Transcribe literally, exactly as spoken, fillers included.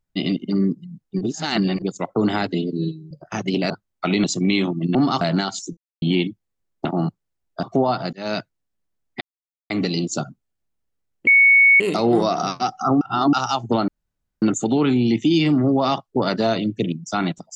إن إن إن إن يفرحون هذه ال- هذه الأداة، خلينا نسميهم إنهم أقوى ناس فضائيين، إنهم أقوى أداة عند الإنسان، إيه أو ممكن. أو أو أفضل، أن الفضول اللي فيهم هو أقوى أداة يمكن الإنسان يتخصص